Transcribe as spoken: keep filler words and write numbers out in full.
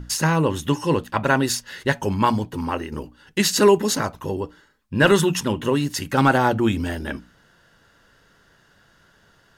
Stálo vzduchu loď Abramis jako mamut malinu. I s celou posádkou, nerozlučnou trojicí kamarádů jménem